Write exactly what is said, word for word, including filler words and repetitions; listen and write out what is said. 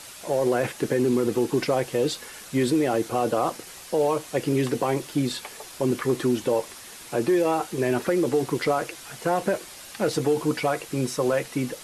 or left, depending where the vocal track is, using the iPad app, or I can use the bank keys on the Pro Tools dock. I do that, and then I find my vocal track, I tap it, that's the vocal track being selected